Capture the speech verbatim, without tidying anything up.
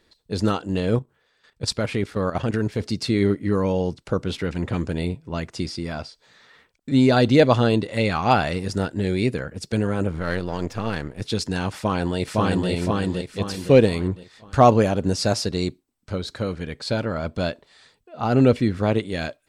is not new, especially for a one hundred fifty-two-year-old purpose-driven company like T C S. The idea behind A I is not new either. It's been around a very long time. It's just now finally, finally finding its footing, probably out of necessity, post-COVID, et cetera. But I don't know if you've read it yet.